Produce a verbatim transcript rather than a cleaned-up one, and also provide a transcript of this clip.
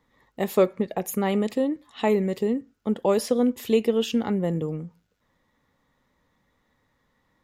erfolgt mit Arzneimitteln, Heilmitteln und äußeren pflegerischen Anwendungen.